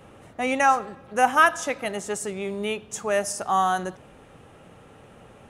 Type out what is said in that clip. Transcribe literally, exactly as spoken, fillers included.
Now, you know, the hot chicken is just a unique twist on the